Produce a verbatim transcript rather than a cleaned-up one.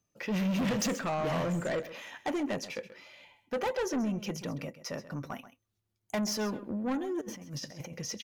to call yes. and gripe. I think that's true. But that doesn't mean kids don't get to complain. And so one of the things I think a situation